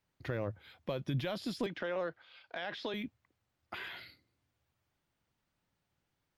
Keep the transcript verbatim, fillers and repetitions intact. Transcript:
trailer. But the Justice League trailer, actually,